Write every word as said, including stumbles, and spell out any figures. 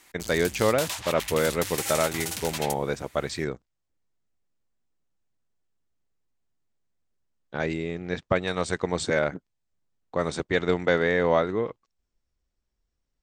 treinta y ocho horas para poder reportar a alguien como desaparecido. Ahí en España no sé cómo sea. Cuando se pierde un bebé o algo,